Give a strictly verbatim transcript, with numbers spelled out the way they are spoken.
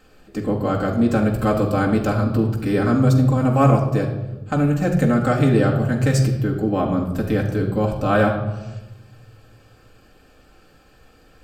koko ajan, että mitä nyt katsotaan ja mitä hän tutkii. Ja hän myös niin kuin aina varoitti, että hän on nyt hetken aikaa hiljaa, kun hän keskittyy kuvaamaan tätä tiettyä kohtaa. Ja